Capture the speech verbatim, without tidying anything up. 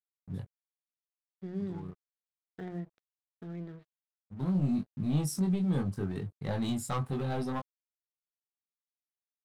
Hımm. Doğru. Evet, aynen. Bunun n niyesini bilmiyorum tabii. Yani insan tabii her zaman